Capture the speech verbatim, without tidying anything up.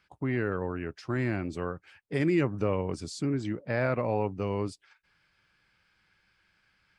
queer or you're trans or any of those, as soon as you add all of those